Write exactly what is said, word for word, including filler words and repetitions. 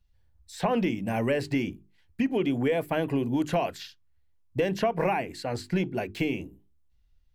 Sunday na rest day. People dey wear fine cloth go church, then chop rice and sleep like king.